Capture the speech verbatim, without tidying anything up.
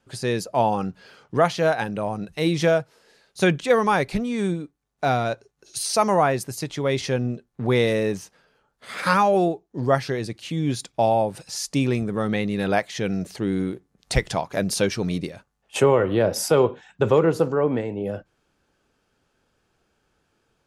focuses on Russia and on Asia. So, Jeremiah, can you uh, summarize the situation with how Russia is accused of stealing the Romanian election through TikTok and social media? Sure, yes. So the voters of Romania